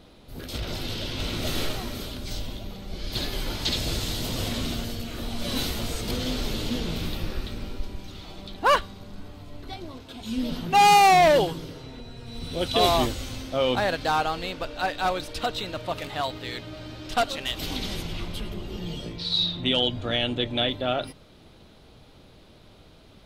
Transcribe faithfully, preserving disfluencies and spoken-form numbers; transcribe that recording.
No! What killed uh, you? Oh. I had a dot on me, but I, I was touching the fucking health, dude. Touching it. The old brand Ignite dot.